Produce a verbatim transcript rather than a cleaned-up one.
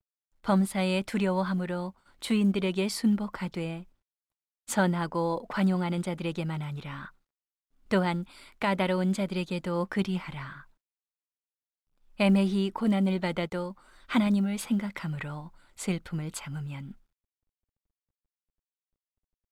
범사에 두려워함으로 주인들에게 순복하되 선하고 관용하는 자들에게만 아니라 또한 까다로운 자들에게도 그리하라. 애매히 고난을 받아도 하나님을 생각함으로 슬픔을 참으면